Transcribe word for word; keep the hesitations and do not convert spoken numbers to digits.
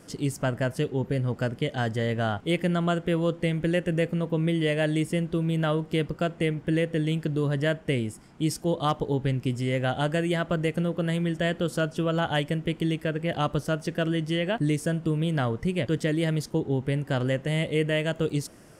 इस प्रकार से ओपन होकर के आ जाएगा। एक नंबर पे वो टेम्पलेट देखने को मिल जाएगा, listen to me now CapCut template link दो हज़ार तेईस, इसको आप ओपन कीजिएगा। अगर यहाँ पर देखने को नहीं मिलता है तो सर्च वाला आइकन पे क्लिक करके आप सर्च कर लीजिएगा लिसन टू मी नाउ, ठीक है। तो चलिए हम इसको ओपन कर लेते हैं। ऐड आएगा तो इस